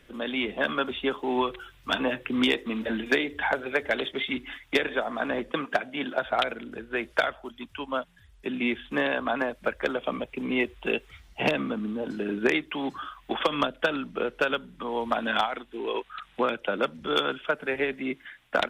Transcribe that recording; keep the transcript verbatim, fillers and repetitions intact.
مالية هامة باش ياخذ معناها كميات من الزيت. حاجة ذاك علاش باش يرجع معناها يتم تعديل أسعار الزيت. تعرفوا اللي انتوما اللي سنة معناها تبارك الله فما كميات هامة من الزيت وفما طلب طلب ومعناها عرض وطلب. الفترة هذه تعرف